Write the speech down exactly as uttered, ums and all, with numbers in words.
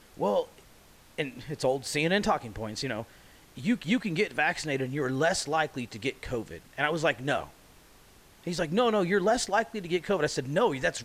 Well, and it's old C N N talking points, you know, you you can get vaccinated and you're less likely to get COVID. And I was like, no. He's like, no, no, you're less likely to get COVID. I said, no, that's